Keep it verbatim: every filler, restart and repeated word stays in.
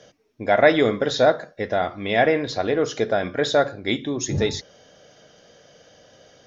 Garraio enpresak eta mearen salerosketa enpresak gehitu zitzaizkion.